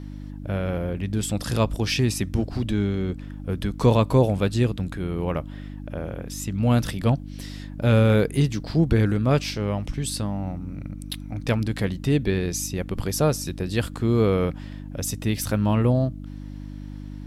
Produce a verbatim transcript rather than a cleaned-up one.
Euh, les deux sont très rapprochés, c'est beaucoup de, de corps à corps, on va dire, donc euh, voilà, euh, c'est moins intriguant. Euh, et du coup, ben, le match, euh, en plus, en, en termes de qualité, ben, c'est à peu près ça, c'est-à-dire que euh, c'était extrêmement long.